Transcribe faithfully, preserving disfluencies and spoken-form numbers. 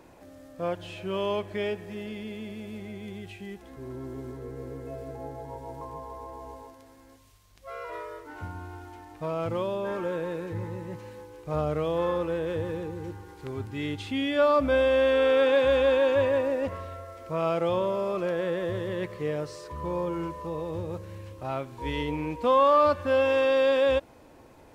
a ciò che dici tu. Parole, parole, tu dici a me, parole che ascolto, ha vinto a te.